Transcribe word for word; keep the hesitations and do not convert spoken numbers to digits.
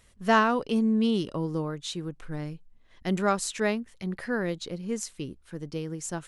"Thou in me, O Lord," she would pray, and draw strength and courage at his feet for the daily suffering.